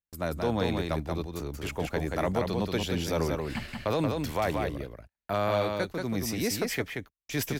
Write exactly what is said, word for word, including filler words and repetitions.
знаю, дома, дома или там будут, будут пешком ходить на работу, но точно не за руль. Потом, Потом два евро. А, как, как вы думаете, есть вообще чисто